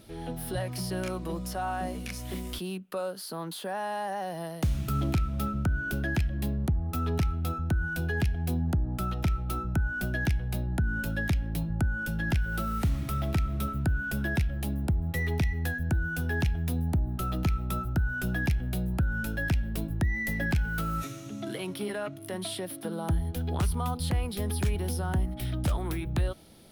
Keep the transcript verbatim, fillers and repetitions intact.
Flexible ties keep us on track. Link it up, then shift the line. One small change, it's redesign. Don't rebuild.